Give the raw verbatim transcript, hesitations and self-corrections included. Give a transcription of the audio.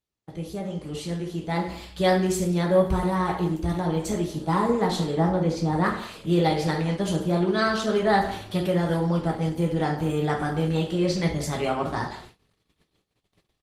Estrategia de inclusión digital que han diseñado para evitar la brecha digital, la soledad no deseada y el aislamiento social. Una soledad que ha quedado muy patente durante la pandemia y que es necesario abordar.